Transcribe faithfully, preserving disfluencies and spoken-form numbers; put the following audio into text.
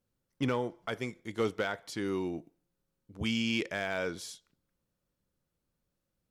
you know, I think it goes back to we as